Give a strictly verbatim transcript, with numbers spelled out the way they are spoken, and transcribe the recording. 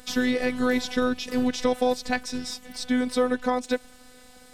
Street at Grace Church in Wichita Falls, Texas. Students are under constant